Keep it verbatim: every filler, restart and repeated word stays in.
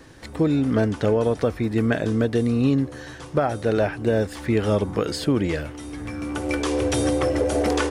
كل من تورط في دماء المدنيين بعد الأحداث في غرب سوريا.